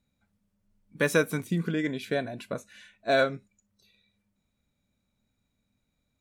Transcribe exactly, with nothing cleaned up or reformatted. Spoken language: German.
besser als ein Teamkollege nicht schwer, nein, Spaß. Ähm,